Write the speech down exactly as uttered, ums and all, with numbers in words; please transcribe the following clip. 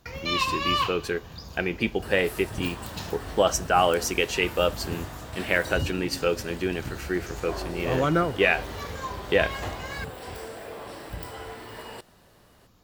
used to. These folks are, I mean, people pay fifty or plus dollars to get shape-ups and, and haircuts from these folks, and they're doing it for free for folks who need it. Oh, I know. Yeah, yeah.